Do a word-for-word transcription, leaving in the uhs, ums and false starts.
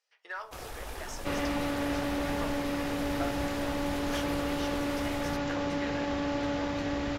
You know, I was very pessimistic.